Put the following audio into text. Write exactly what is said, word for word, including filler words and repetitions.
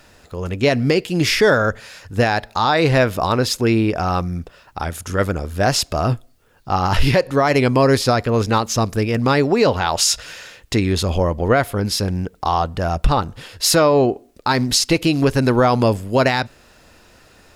And again, making sure that I have honestly, um, I've driven a Vespa, uh, yet riding a motorcycle is not something in my wheelhouse, to use a horrible reference and odd uh, pun. So I'm sticking within the realm of what ab-